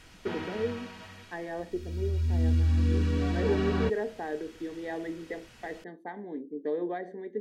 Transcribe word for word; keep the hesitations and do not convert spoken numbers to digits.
tudo bem? Aí ela fica meio sayonara. Mas é muito engraçado o filme e ao mesmo tempo faz pensar muito. Então eu gosto muito